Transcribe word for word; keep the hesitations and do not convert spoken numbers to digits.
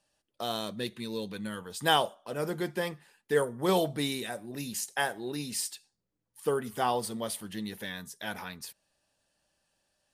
uh, make me a little bit nervous. Now, another good thing, there will be at least, at least thirty thousand West Virginia fans at Heinz.